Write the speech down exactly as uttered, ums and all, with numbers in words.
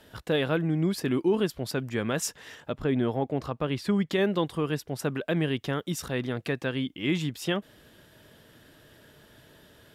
Tahir al-Nounou, c'est le haut responsable du Hamas. Après une rencontre à Paris ce week-end entre responsables américains, israéliens, qataris et égyptiens,